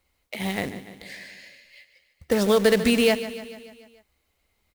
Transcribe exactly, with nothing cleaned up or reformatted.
and there's a little bit of B D S